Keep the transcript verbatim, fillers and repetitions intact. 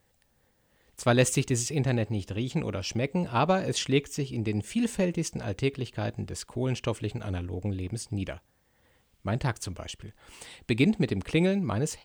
Zwar lässt sich dieses Internet nicht riechen oder schmecken, aber es schlägt sich in den vielfältigsten Alltäglichkeiten des kohlenstofflichen analogen Lebens nieder. Mein Tag zum Beispiel beginnt mit dem Klingeln meines